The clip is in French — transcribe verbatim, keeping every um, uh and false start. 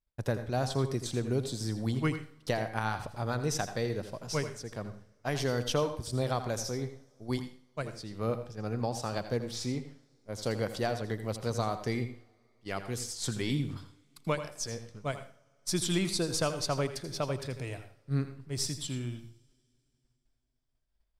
à telle place, oh, t'es-tu libre là? Tu dis oui. Oui. Puis à, à, à un moment donné, ça paye de faire ça. Oui. C'est comme, hey, j'ai un choke, peux-tu venir remplacer? Oui. Oui. Là, tu y vas. Puis à un moment donné, le monde s'en rappelle aussi. C'est un gars fier, c'est un gars qui va se présenter. Puis en plus, si tu livres. Oui. Ouais, ouais. Si tu livres, ça, ça, ça, va être, ça va être très payant. Mm. Mais si tu.